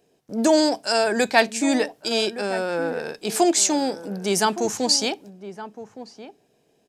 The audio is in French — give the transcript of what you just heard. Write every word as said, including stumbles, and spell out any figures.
dont euh, le calcul est, euh, est fonction des impôts fonciers.